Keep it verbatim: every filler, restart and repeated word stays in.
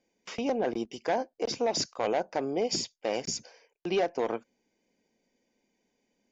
La filosofia analítica és l'escola que més pes li atorga.